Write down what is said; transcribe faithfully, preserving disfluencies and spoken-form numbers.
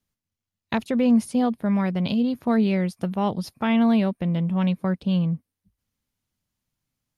After being sealed for more than eighty-four years, the vault was finally opened in twenty fourteen.